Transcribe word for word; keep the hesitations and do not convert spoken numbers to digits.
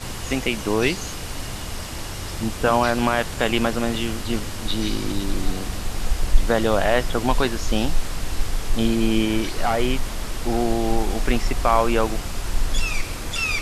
trinta e dois. Então era numa época ali mais ou menos de, de, de, de Velho Oeste, alguma coisa assim. E aí o, o principal e algo